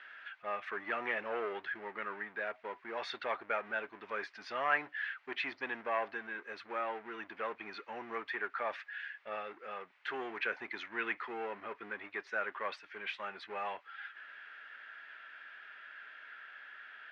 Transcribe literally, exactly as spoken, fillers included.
Uh, for young and old who are going to read that book. We also talk about medical device design, which he's been involved in as well, really developing his own rotator cuff uh, uh, tool, which I think is really cool. I'm hoping that he gets that across the finish line as well.